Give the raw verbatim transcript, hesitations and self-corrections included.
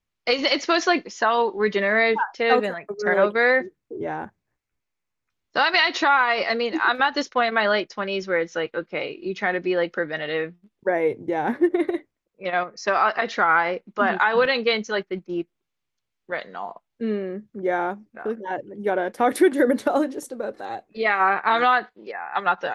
Is it's supposed to like cell regenerative and Okay, like over like turnover? yeah. So I mean, I try. I mean, I'm at this point in my late twenties where it's like, okay, you try to be like preventative, Right, yeah. you know. So I, I try, but I Mhm. wouldn't get into like the deep retinol Mm, yeah. I feel stuff. like that you gotta talk to a dermatologist about that. Yeah, I'm not. Yeah, I'm not the